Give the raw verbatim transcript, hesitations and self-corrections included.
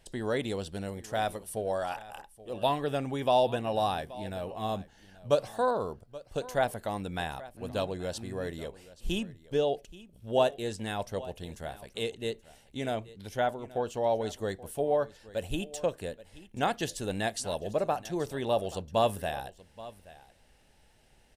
Radio has been doing traffic for uh, longer than we've all been alive, you know. Um, but Herb put traffic on the map with W S B Radio. He built what is now Triple Team Traffic. It, it, you know, the traffic reports were always great before, but he took it not just to the next level, but about two or three levels above that.